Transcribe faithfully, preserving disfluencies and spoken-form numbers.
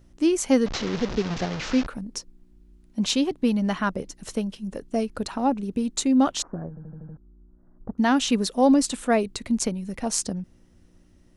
These hitherto had been very frequent, and she had been in the habit of thinking that they could hardly be too much so. But now she was almost afraid to continue the custom.